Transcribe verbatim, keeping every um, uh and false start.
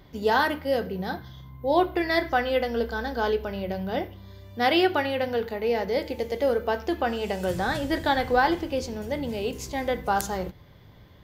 இது யாருக்கு அப்படின்னா ஓட்டுநர் பணியிடங்களுக்கான காலி பணியிடங்கள். நிறைய பணியிடங்கள் கிடையாது, கிட்டத்தட்ட ஒரு பத்து பணியிடங்கள் தான். இதற்கான குவாலிஃபிகேஷன் வந்து நீங்கள் எயிட் ஸ்டாண்டர்ட் பாஸ் ஆகிருக்கு.